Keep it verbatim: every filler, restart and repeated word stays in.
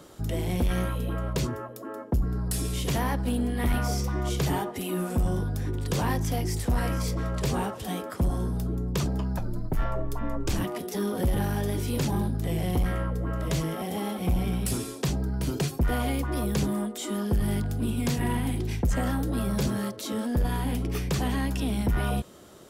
babe. Should I be nice? Should I be rude? Do I text twice? Do I play cool? I could do it all if you want, babe. Baby, won't you let me ride? Tell me what you like. I can't be